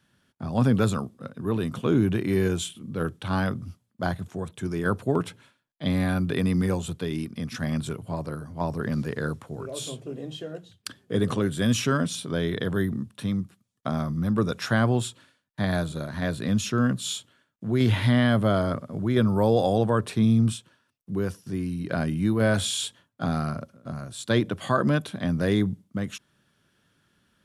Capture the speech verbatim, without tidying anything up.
Uh, one thing it doesn't really include is their time back and forth to the airport and any meals that they eat in transit while they're while they're in the airports. Does it also include insurance? It includes insurance. They every team uh, member that travels has uh, has insurance. We have uh, we enroll all of our teams with the uh, U S Uh, uh, State Department, and they make sure